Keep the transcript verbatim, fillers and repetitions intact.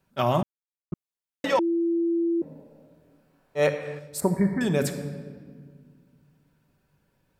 Ja. Jag, som till synes